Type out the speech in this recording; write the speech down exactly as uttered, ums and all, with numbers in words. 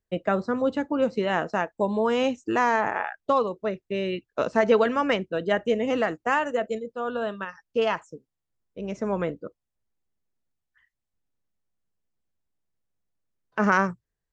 me causa mucha curiosidad, o sea, cómo es la, todo, pues, que, o sea, llegó el momento, ya tienes el altar, ya tienes todo lo demás, ¿qué hacen en ese momento? Ajá,